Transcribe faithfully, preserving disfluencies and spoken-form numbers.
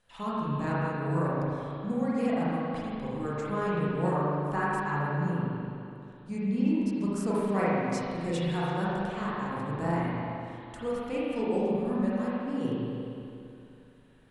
Talking about the world, nor yet among people who are trying to worm facts out of me. You needn't look so frightened because you have let the cat out of the bag to a faithful old hermit like me.